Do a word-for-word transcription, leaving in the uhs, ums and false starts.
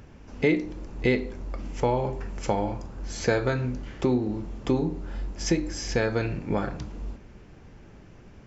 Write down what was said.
eight eight four four seven two two six seven one